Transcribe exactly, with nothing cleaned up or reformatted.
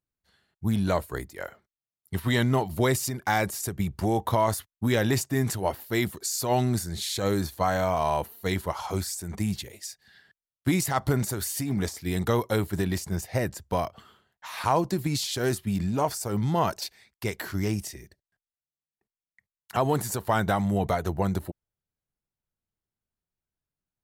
We love radio. If we are not voicing ads to be broadcast, we are listening to our favorite songs and shows via our favorite hosts and D Js. These happen so seamlessly and go over the listeners' heads, but how do these shows we love so much get created? I wanted to find out more about the wonderful